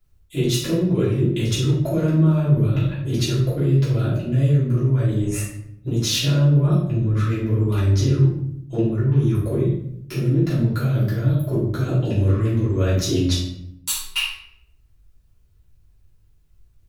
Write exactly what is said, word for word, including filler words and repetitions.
Ekitongore ekirikukora amaarwa ekirikwetwa Nile Breweries nikishangwa omu rurembo rwa Gyeru omu Rwikwe kiromita mukaaga kuruga omu rurembo rwa Kyengye.